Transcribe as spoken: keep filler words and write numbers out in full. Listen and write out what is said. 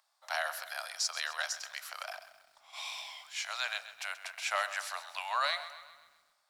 paraphernalia, so they arrested me for that. Sure they didn't uh, charge you for luring?